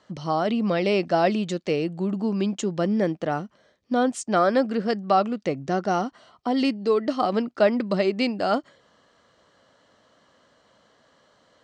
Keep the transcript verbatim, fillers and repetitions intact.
ಭಾರಿ ಮಳೆ ಗಾಳಿ ಜೊತೆ ಗುಡ್ಗು ಮಿಂಚು ಬಂದ್ ನಂತ್ರ ನಾನ್ ಸ್ನಾನಗೃಹದ್ ಬಾಗ್ಲು ತೆಗ್ದಾಗ ಅಲ್ಲಿದ್ ದೊಡ್ಡ್ ಹಾವನ್ ಕಂಡ್ ಭಯದಿಂದ